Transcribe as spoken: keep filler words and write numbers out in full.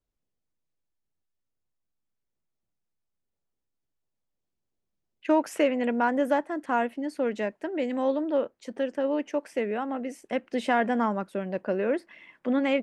Çok sevinirim. Ben de zaten tarifini soracaktım. Benim oğlum da çıtır tavuğu çok seviyor ama biz hep dışarıdan almak zorunda kalıyoruz. Bunun ev